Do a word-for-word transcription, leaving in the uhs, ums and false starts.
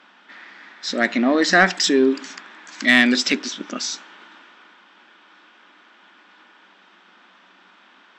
So I can always have two. And let's take this with us.